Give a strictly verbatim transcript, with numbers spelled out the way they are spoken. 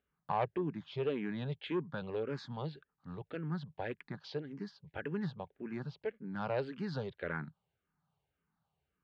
Auto رکشا union چھ بنگلورس مز لوکن مز بائیک ٹیکسن ہندس بڑوٕنس مقبولیتس پیٹھ ناراضگی ظاہر کران۔